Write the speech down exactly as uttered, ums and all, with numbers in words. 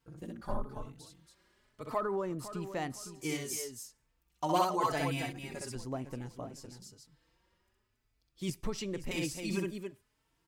than Carter Williams. But Carter Williams' defense is a lot more dynamic because of his length and athleticism. He's pushing the pace even, even